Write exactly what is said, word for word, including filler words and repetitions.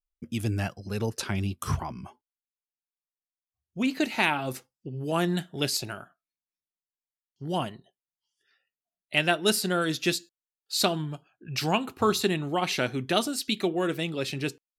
even that little tiny crumb. We could have one listener. One. And that listener is just some drunk person in Russia who doesn't speak a word of English and just